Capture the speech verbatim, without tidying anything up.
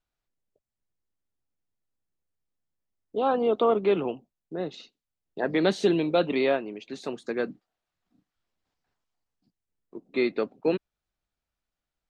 يعني يعتبر جيلهم ماشي. يعني بيمثل من بدري، يعني مش لسه مستجد. اوكي طب كوم.